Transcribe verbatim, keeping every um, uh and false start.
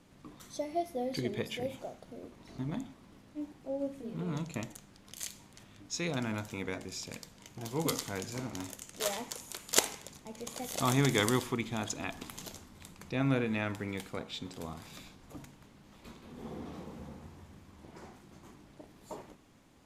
So here's those Drewry Petrie. They've got codes. Have they? All of them. Oh, okay. See, I know nothing about this set. They've all got codes, haven't they? Yes. I just said that. Oh, here we go. Real Footy Cards app. Download it now and bring your collection to life.